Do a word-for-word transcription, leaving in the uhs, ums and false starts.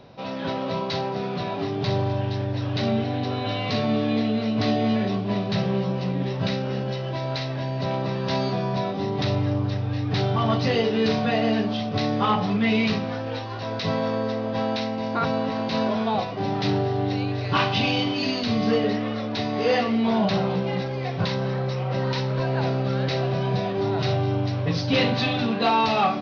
Mama, take this badge off of me. I can't use it anymore. It's getting too dark.